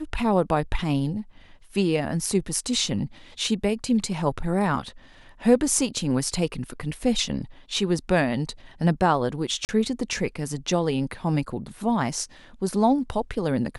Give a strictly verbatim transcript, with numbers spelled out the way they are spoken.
Powered by pain, fear, and superstition, she begged him to help her out. Her beseeching was taken for confession, she was burned, and a ballad which treated the trick as a jolly and comical device was long popular in the